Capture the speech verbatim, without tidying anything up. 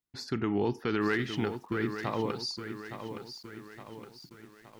to the World Federation of Great Towers.